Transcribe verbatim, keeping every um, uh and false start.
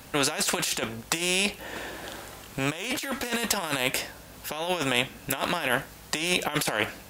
was I switched to D, major pentatonic, follow with me, not minor, D, I'm sorry,